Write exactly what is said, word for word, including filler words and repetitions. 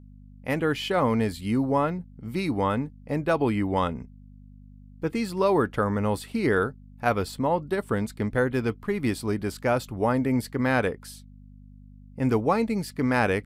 and are shown as U one, V one, and W one. But these lower terminals here have a small difference compared to the previously discussed winding schematics. In the winding schematic,